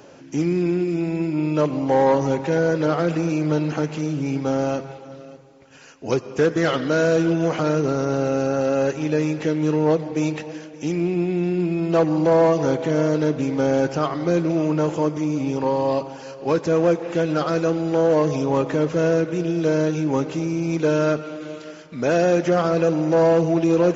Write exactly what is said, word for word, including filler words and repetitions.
إن الله كان عليما حكيما واتبع ما يوحى إليك من ربك إن الله كان بما تعملون خبيرا وتوكل على الله وكفى بالله وكيلا ما جعل الله لرجل